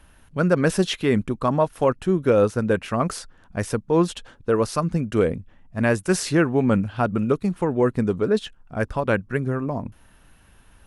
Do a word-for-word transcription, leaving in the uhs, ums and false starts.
When the message came to come up for two girls and their trunks, I supposed there was something doing, and as this here woman had been looking for work in the village, I thought I'd bring her along.